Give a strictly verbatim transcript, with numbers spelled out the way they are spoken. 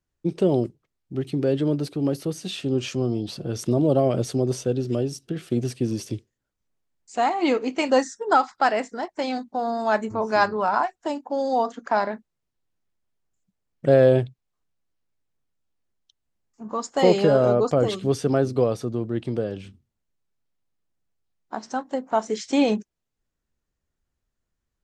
Então, Breaking Bad é uma das que eu mais tô assistindo ultimamente. Essa, na moral, essa é uma das séries mais perfeitas que existem. Sério? E tem dois spin-off, parece, né? Tem um com o advogado Sim. lá e tem com o outro cara. É, Eu qual Gostei, que é eu, eu a parte que gostei. você mais gosta do Breaking Bad? Faz tanto tempo que eu assisti.